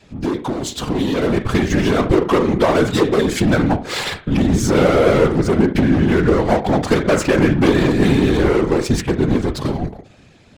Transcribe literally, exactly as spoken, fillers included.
déconstruire les préjugés, un peu comme dans la vie réelle finalement. Lise, euh, vous avez pu le rencontrer, Pascal Elbé, et euh, voici ce qu'a donné votre rencontre.